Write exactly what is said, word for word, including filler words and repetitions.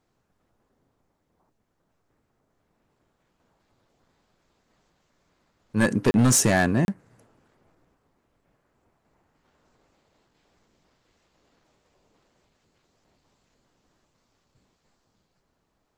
Ne, pe- nasıl yani?